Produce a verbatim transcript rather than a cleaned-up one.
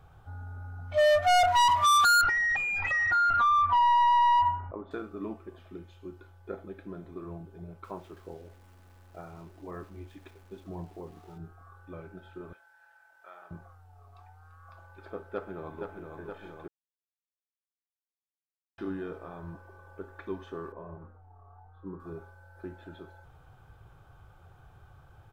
I would say that the low-pitch flutes would definitely come into their own in a concert hall, um, where music is more important than loudness, really. Um, it's got definitely got a definitely got, definitely got to show you um, a bit closer on some of the features of